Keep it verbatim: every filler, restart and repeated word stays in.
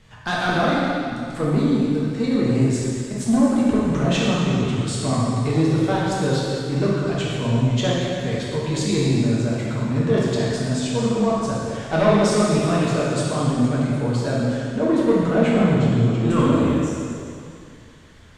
And I, for me, the theory is, it's nobody putting pressure on people to respond. It is the fact that you look at your phone, you check Facebook, you see an email that you're coming in, there's a text message, what about WhatsApp? And all of a sudden you find yourself responding twenty-four seven. Nobody's putting pressure on you to do it. No, it is.